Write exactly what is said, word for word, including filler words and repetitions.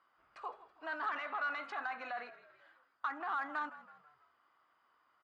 ನನ್ನ ಹಣೆ ಬರನೇ ಚೆನ್ನಾಗಿಲ್ಲ ರೀ. ಅಣ್ಣ ಅಣ್ಣ